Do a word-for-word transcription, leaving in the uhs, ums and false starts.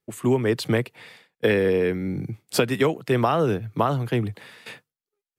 fluer med et smæk. Øh, så det, jo, det er meget, meget håndgribeligt.